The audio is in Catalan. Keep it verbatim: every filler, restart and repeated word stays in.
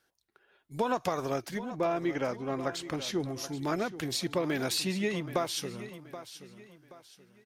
Bona part de la tribu va emigrar durant l'expansió musulmana principalment a Síria i Bàssora.